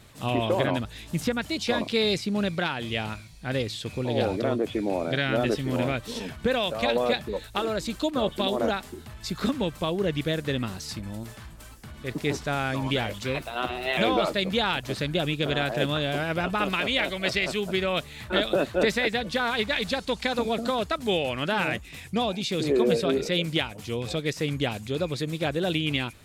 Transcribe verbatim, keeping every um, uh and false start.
Oh, grande, insieme a te c'è no. anche Simone Braglia adesso collegato. Oh, grande Simone, grande, grande Simone. Simone. Però Ciao, ca- ca- allora siccome Ciao, ho paura Simone. siccome ho paura di perdere Massimo perché sta in viaggio. No, no, sta in viaggio, sta in viaggio mica per altre eh, mamma mia come sei subito eh, te sei già hai già toccato qualcosa, sta buono, dai. No, dicevo, siccome so, sei in viaggio, so che sei in viaggio, dopo se mi cade la linea